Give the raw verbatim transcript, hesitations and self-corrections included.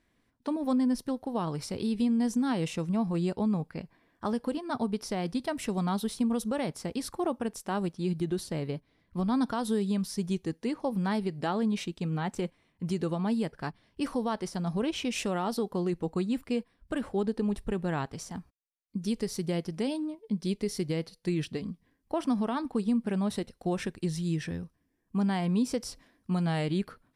Тому вони не спілкувалися, і він не знає, що в нього є онуки. Але Корінна обіцяє дітям, що вона з усім розбереться і скоро представить їх дідусеві. Вона наказує їм сидіти тихо в найвіддаленішій кімнаті дідова маєтка і ховатися на горищі щоразу, коли покоївки приходитимуть прибиратися. Діти сидять день, діти сидять тиждень. Кожного ранку їм приносять кошик із їжею. Минає місяць, минає рік,